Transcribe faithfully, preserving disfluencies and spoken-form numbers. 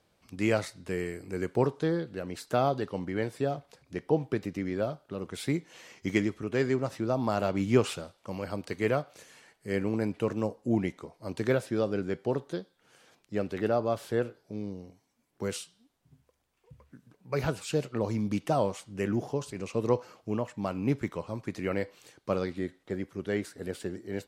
días de, de deporte, de amistad, de convivencia, de competitividad, claro que sí, y que disfrutéis de una ciudad maravillosa como es Antequera, en un entorno único. Antequera es ciudad del deporte y Antequera va a ser un, pues, vais a ser los invitados de lujos y nosotros unos magníficos anfitriones para que, que disfrutéis en, ese, en este